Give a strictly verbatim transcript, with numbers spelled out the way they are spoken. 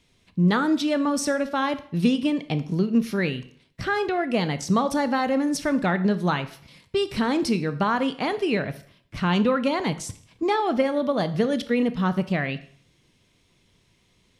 Non-G M O certified, vegan, and gluten-free. Kind Organics multivitamins from Garden of Life. Be kind to your body and the earth. Kind Organics, now available at Village Green Apothecary.